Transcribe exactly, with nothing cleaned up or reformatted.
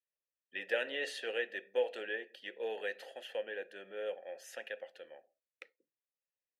Les derniers seraient des Bordelais qui auraient transformé la demeure en cinq appartements.